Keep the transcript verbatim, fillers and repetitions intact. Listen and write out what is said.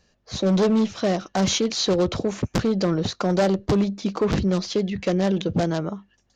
Son demi-frère Achille se retrouve pris dans le scandale politico-financier du canal de Panama.